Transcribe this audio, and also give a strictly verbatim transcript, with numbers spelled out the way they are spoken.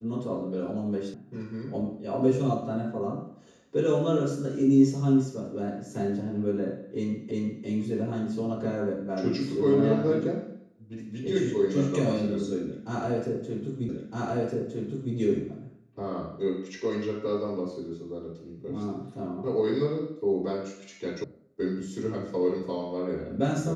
Not aldım böyle on on beş tane. Hı hı. On ya on beş on altı tane falan. Böyle onlar arasında en iyisi hangisi var ve sence hani böyle en en en güzeli hangisi ona karar ver vermek Çocukluk istiyorum. Onu oyunları yapmayacağım. derken vi E, video çocuk oyunlarından çocukken oynadığımız bahsediyorsun. oyunlar. A, evet, evet, çocukluk video A, evet, evet, çocukluk video oyunları. Ha, yok küçük oyuncaklardan bahsediyorsun zannettim ilk başta. Ha, tamam. Ha, oyunları o ben çü küçükken çok benim bir sürü hani favorim falan var yani. Ben sana